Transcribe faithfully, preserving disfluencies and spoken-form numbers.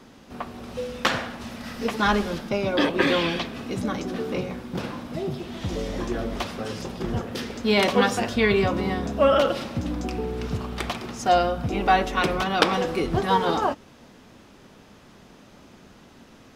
It's not even fair what we're doing. It's not even fair. Thank you. Yeah, it's my security over here. So anybody trying to run up, run up, get done up.